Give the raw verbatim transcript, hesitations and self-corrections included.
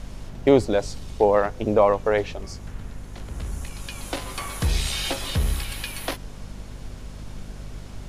useless for indoor operations.